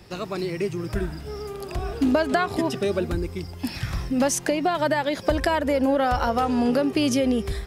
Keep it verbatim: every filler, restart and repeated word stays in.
دغه باندې اډې جوړ کړی بس دا خو چې په بل باندې کی بس کای باغ دا غ خپل کار دی نور عوام مونږم پیژني